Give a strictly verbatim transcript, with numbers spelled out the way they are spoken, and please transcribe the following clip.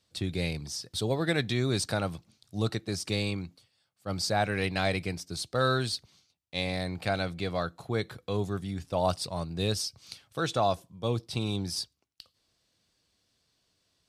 two games. So what we're going to do is kind of look at this game from Saturday night against the Spurs and kind of give our quick overview thoughts on this. First off, both teams